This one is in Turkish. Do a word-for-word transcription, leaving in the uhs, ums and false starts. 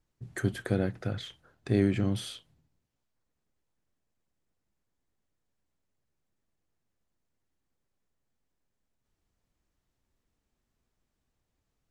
Kötü karakter. Davy Jones.